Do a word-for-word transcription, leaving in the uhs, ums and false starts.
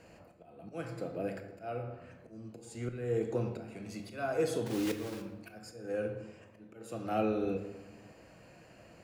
la, la muestra para descartar un posible contagio. Ni siquiera a eso pudieron acceder el personal